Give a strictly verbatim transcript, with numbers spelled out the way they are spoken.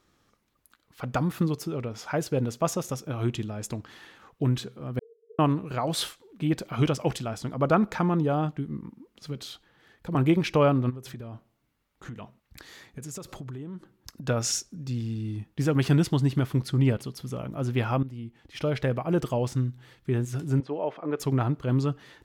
Verdampfen sozusagen, oder das Heißwerden des Wassers, das erhöht die Leistung. Und äh, wenn man rausgeht, erhöht das auch die Leistung. Aber dann kann man ja, es wird, kann man gegensteuern und dann wird es wieder kühler. Jetzt ist das Problem, dass die, dieser Mechanismus nicht mehr funktioniert sozusagen. Also wir haben die, die Steuerstäbe alle draußen, wir sind so auf angezogener Handbremse,